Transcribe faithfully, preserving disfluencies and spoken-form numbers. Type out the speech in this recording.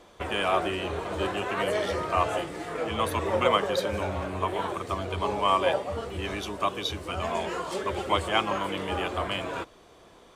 Che ha dei, degli ottimi risultati. Il nostro problema è che essendo un lavoro prettamente manuale i risultati si vedono dopo qualche anno, non immediatamente.